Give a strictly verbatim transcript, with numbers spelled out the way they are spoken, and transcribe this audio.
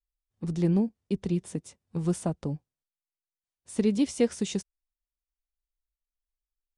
в длину и тридцать в высоту. Среди всех существ